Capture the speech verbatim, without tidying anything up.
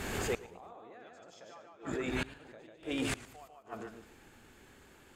Oh, yeah. The P five hundred